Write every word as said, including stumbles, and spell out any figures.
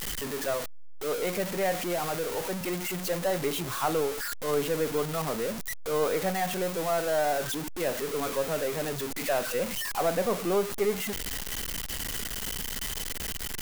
যেতে চাও। তো এক্ষেত্রে আর কি আমাদের ওপেন ক্রিক সিস্টেমটাই বেশি ভালো হিসেবে গণ্য হবে। তো এখানে আসলে তোমার যুক্তি আছে, তোমার কথাটা এখানে যুক্তিটা আছে। আবার দেখো ক্লোজ ক্রিক